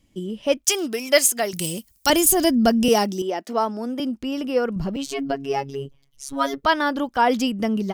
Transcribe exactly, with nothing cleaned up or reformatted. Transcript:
ಈ ಹೆಚ್ಚಿನ್ ಬಿಲ್ಡರ್ಸ್‌ಗಳ್ಗೆ ಪರಿಸರದ್ ಬಗ್ಗೆಯಾಗ್ಲಿ ಅಥ್ವಾ ಮುಂದಿನ್ ಪೀಳ್ಗೆಯೋರ್ ಭವಿಷ್ಯದ್ ಬಗ್ಗೆಯಾಗ್ಲಿ ಸ್ವಲ್ಪನಾದ್ರೂ ಕಾಳ್ಜಿ ಇದ್ದಂಗಿಲ್ಲ.